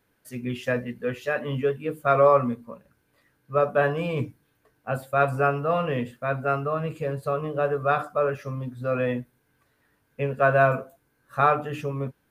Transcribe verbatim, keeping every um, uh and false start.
خستگی شدید داشتن، اینجا دیگه فرار میکنه و بنی از فرزندانش، فرزندانی که انسان اینقدر وقت براشون میگذاره، اینقدر خرجشون میکنه